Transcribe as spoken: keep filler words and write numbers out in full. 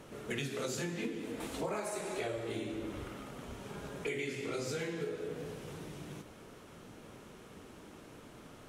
It is present in thoracic cavity. It is present